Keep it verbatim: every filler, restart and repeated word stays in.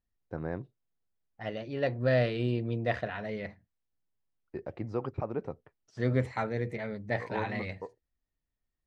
تمام. هلاقي لك بقى ايه مين داخل عليا؟ اكيد زوجة حضرتك. زوجة حضرتي قامت داخلة قلنا عليا.